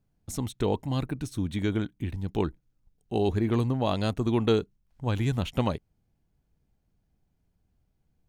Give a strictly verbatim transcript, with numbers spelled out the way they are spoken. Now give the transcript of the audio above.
മാസം stock market സൂചികകൾ ഇടിഞ്ഞപ്പോൾ ഓഹരികളൊന്നും വാങ്ങാത്തതുകൊണ്ട് വലിയ നഷ്ടമായി.